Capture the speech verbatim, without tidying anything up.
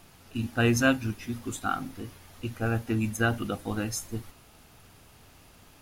Il paesaggio circostante è caratterizzato da foreste.